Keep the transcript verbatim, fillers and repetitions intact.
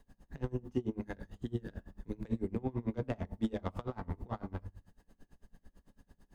ให้มันจริงฮะเฮียมึงมาอยู่นู่นมึงก็แดกเบียร์กับฝรั่งทุกวันนะ